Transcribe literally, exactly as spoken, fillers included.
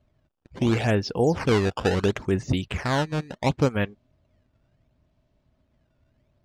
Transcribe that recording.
He has also recorded with the Kalman Opperman